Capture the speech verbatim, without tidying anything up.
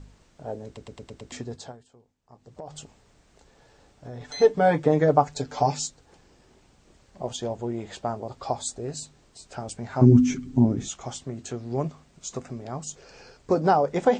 and then to the total at the bottom. Uh, if hit mode again, go back to cost. Obviously I've already explained what a cost is. It tells me how much oh, it's cost me to run stuff in my house. But now if I